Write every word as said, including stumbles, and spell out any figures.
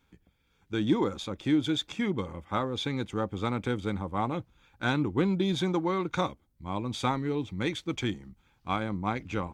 The U S accuses Cuba of harassing its representatives in Havana, and Wendy's in the World Cup. Marlon Samuels makes the team. I am Mike John.